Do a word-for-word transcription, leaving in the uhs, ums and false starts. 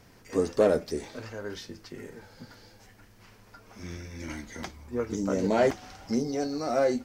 Pues párate. A ver si te... Minha mãe, minha mãe,